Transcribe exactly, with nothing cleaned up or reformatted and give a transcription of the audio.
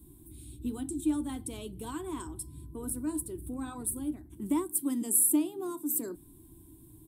He went to jail that day, got out, but was arrested four hours later. That's when the same officer